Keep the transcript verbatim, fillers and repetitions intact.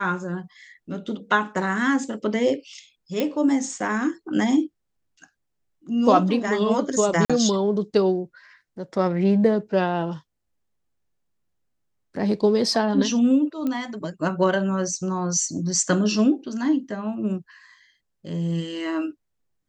casa, né? Meu tudo para trás para poder recomeçar, né? Em Tu outro abrir lugar, em mão, outra tu abriu cidade. mão do teu, da tua vida para para recomeçar, né? Junto, né? do- Agora nós, nós estamos juntos, né? Então,